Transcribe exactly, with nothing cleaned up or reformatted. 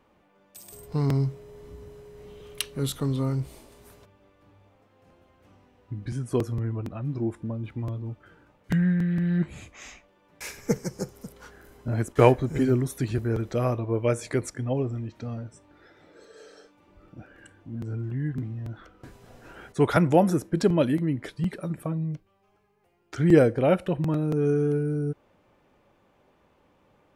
Hm. Das kann sein. Ein bisschen so, als wenn man jemanden anruft manchmal so. Ja, jetzt behauptet Peter lustig, er wäre da, dabei weiß ich ganz genau, dass er nicht da ist. Diese Lügen hier. So, kann Worms jetzt bitte mal irgendwie einen Krieg anfangen? Trier, greif doch mal...